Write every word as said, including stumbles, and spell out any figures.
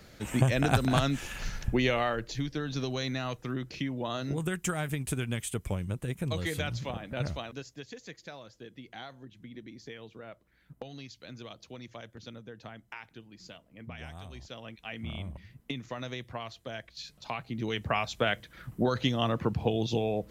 It's the end of the month. We are two-thirds of the way now through Q one. Well, they're driving to their next appointment. They can okay, listen. that's fine. That's yeah. fine. The statistics tell us that the average B two B sales rep only spends about twenty-five percent of their time actively selling. And by wow. actively selling, I mean wow. in front of a prospect, talking to a prospect, working on a proposal,